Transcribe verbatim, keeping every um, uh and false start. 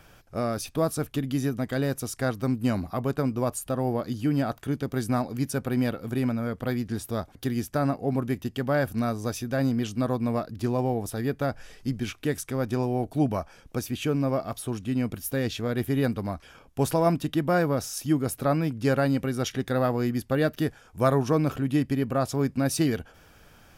Ситуация в Киргизии накаляется с каждым днем. Об этом двадцать второго июня открыто признал вице-премьер Временного правительства Киргизстана Омурбек Текебаев на заседании Международного делового совета и Бишкекского делового клуба, посвященного обсуждению предстоящего референдума. По словам Текебаева, с юга страны, где ранее произошли кровавые беспорядки, вооруженных людей перебрасывают на север.